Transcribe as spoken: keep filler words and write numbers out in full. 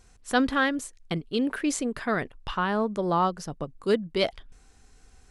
Sometimes an increasing current piled the logs up a good bit.